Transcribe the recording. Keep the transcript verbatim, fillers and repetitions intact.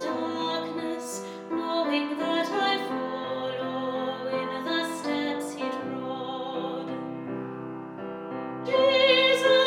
darkness, knowing that I follow in the steps he trod. Jesus